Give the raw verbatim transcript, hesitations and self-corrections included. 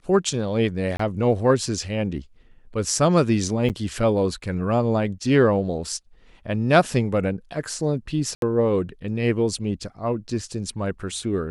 Fortunately, they have no horses handy, but some of these lanky fellows can run like deer almost, and nothing but an excellent piece of road enables me to outdistance my pursuers.